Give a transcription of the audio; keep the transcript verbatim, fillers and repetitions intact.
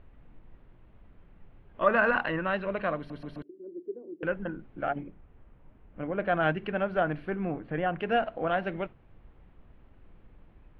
اه لا لا، يعني انا عايز اقول لك على بس بس بس كده، وانت لازم ال- يعني انا بقول لك انا هديك كده نبذه عن الفيلم سريعا كده، وانا عايزك برضه